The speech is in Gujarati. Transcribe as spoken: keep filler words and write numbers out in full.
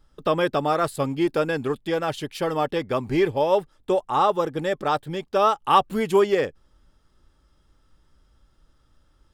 જો તમે તમારા સંગીત અને નૃત્યના શિક્ષણ માટે ગંભીર હોવ, તો આ વર્ગને પ્રાથમિકતા આપવી જોઈએ.